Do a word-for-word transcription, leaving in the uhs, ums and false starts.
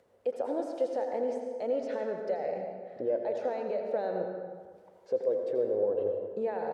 It's almost just at any any time of day. Yeah. I try and get from... Except like two in the morning. Yeah.